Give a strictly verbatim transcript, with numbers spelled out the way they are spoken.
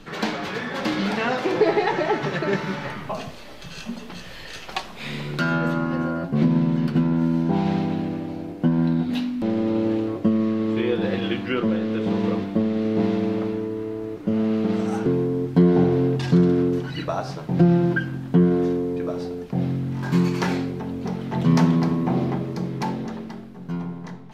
Leggermente sopra. Più bassa. Più bassa.